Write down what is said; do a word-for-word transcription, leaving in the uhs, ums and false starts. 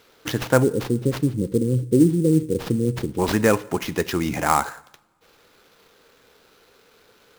představu o současných metodách používaných pro simulaci vozidel v počítačových hrách.